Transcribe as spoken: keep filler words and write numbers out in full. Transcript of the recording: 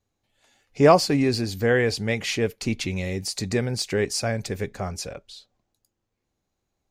He also uses various makeshift teaching aids to demonstrate scientific concepts.